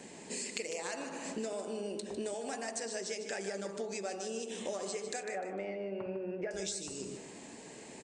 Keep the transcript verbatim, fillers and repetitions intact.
creant, no, no homenatges a gent que ja no pugui venir o a gent que realment ja no hi sigui.